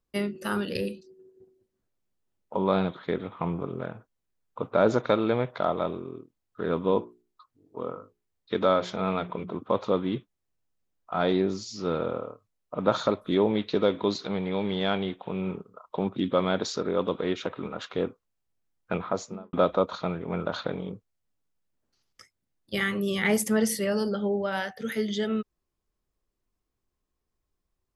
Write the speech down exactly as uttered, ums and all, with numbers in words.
بتعمل ايه؟ والله أنا بخير الحمد لله. كنت عايز أكلمك على الرياضات وكده، عشان أنا كنت الفترة دي عايز آه، أدخل في يومي كده جزء من يومي، يعني يكون أكون فيه بمارس الرياضة بأي شكل من الأشكال. أنا حاسس إن أنا بدأت أتخن اليومين الأخرانيين. يعني عايز تمارس رياضة اللي هو تروح الجيم؟